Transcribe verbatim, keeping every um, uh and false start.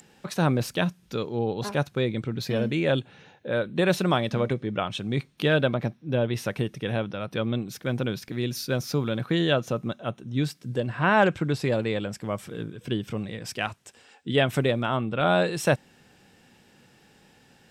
Och det här med skatt och, och skatt på egenproducerad mm. el. Det resonemanget har varit uppe i branschen mycket, där, man kan, där vissa kritiker hävdar att ja, men ska, vänta nu, ska vi Svensk Solenergi, alltså att, att just den här producerade elen ska vara fri från skatt. Jämför det med andra sätt.